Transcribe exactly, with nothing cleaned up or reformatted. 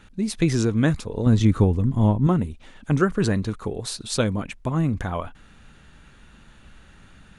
These pieces of metal, as you call them, are money, and represent, of course, so much buying power.